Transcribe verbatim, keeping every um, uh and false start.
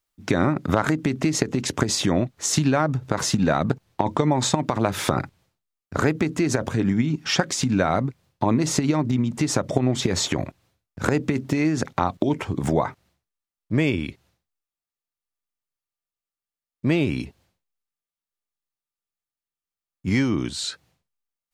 Quelqu'un va répéter cette expression syllabe par syllabe en commençant par la fin. Répétez après lui chaque syllabe en essayant d'imiter sa prononciation. Répétez à haute voix. Me. Me. Use.